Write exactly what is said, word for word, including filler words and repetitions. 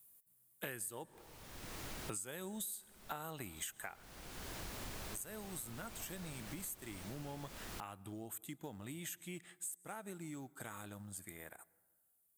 Ezop, Zeus a líška. Zeus, nadšený bystrým umom a dôvtipom líšky, spravili ju kráľom zvierat.